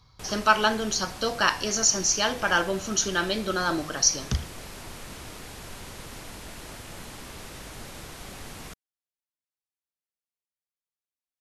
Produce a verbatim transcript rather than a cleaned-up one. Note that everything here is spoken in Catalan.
Estem parlant d'un sector que és essencial per al bon funcionament d'una democràcia.